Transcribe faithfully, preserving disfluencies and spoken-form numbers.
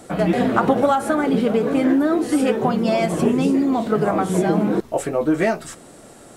A população L G B T não se reconhece em nenhuma programação. Ao final do evento,